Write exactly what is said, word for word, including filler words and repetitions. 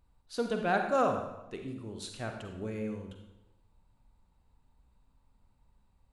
"Some tobacco," the eagle's captor wailed.